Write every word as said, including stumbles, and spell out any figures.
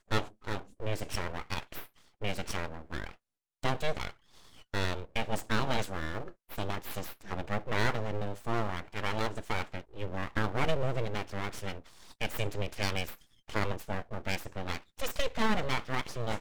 of, of music genre X, music genre Y. Don't do that. Um, it was always wrong, so let's just have a good nod and then move forward. And I love the fact that you were already moving in that direction. It seemed to me Tammy's comments were, were basically like, just keep going in that direction, you're,